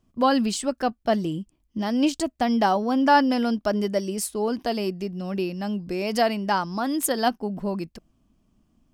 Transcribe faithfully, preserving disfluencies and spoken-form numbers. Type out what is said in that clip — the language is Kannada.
ಫುಟ್ಬಾಲ್ ವಿಶ್ವಕಪ್ಪಲ್ಲಿ ನನ್ನಿಷ್ಟದ್ ತಂಡ ಒಂದಾದ್ಮೇಲೊಂದ್ ಪಂದ್ಯದಲ್ಲಿ ಸೋಲ್ತಲೇ ಇದ್ದಿದ್ ನೋಡಿ ನಂಗ್ ಬೇಜಾರಿಂದ ಮನ್ಸೆಲ್ಲ ಕುಗ್ಗ್‌ಹೋಗಿತ್ತು.